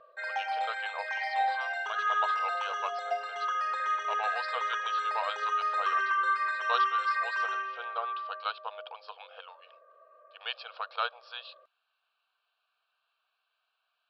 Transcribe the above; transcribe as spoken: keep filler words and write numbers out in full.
Und die Kinder gehen auf die Suche, manchmal machen auch die Erwachsenen mit. Aber Ostern wird nicht überall so gefeiert. Zum Beispiel ist Ostern in Finnland vergleichbar mit unserem Halloween. Die Mädchen verkleiden sich